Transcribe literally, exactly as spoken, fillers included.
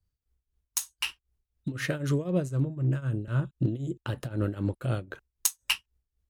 mushanju wabazamu munaana ni ataano na mukaaga